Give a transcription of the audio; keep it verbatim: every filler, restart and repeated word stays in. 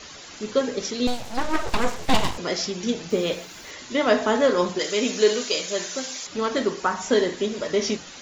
because actually but she did that. Then my father was like very blur look at her because he wanted to pass her the thing, but then she